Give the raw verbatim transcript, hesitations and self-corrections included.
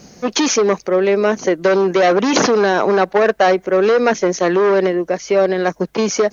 muchísimos problemas, donde abrís una, una puerta hay problemas en salud, en educación, en la justicia,